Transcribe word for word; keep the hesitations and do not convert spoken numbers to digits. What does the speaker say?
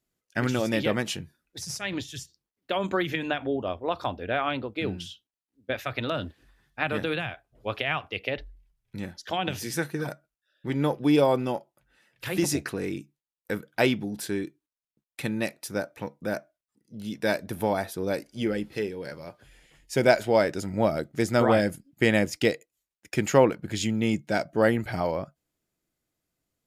And we're not in their yeah, dimension. It's the same as just go and breathe in that water. Well, I can't do that. I ain't got gills. Mm. Better fucking learn. How do yeah. I do that? Work it out, dickhead. Yeah. It's kind of... It's exactly that. We're not, we are not capable. Physically able to connect to that, that, that device or that U A P or whatever. So that's why it doesn't work. There's no right. way of being able to get control it because you need that brain power